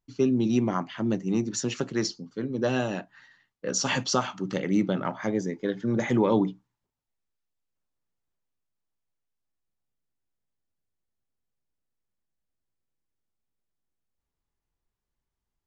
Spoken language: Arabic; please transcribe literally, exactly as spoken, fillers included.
فيلم ليه مع محمد هنيدي بس أنا مش فاكر اسمه الفيلم ده. صاحب صاحبه تقريبا او حاجه زي كده، الفيلم ده حلو قوي.